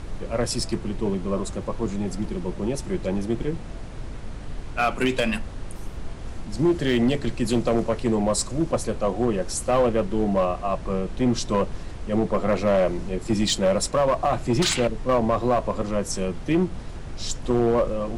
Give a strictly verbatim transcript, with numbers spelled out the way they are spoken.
Расійскі палітолог беларускае паходжанне Дзмітрый Балкунец. Прывітанне, Дзмітрый. А, прывітанне. Дзмітрый некалькі дзён таму пакінуў Маскву пасля таго, як стала вядома аб тым, што яму пагражае фізічная расправа, а фізічная расправа магла пагражаць тым, што